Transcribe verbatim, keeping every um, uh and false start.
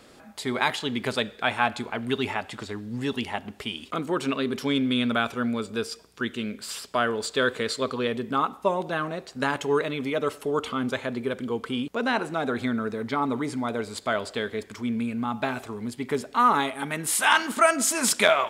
to actually because I, I had to, I really had to because I really had to pee. Unfortunately, between me and the bathroom was this freaking spiral staircase. Luckily, I did not fall down it, that or any of the other four times I had to get up and go pee. But that is neither here nor there, John. The reason why there's a spiral staircase between me and my bathroom is because I am in San Francisco!